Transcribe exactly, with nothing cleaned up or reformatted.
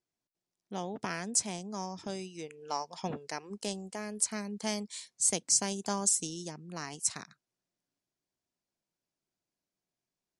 老闆請我去元朗紅錦徑間餐廳食西多士飲奶茶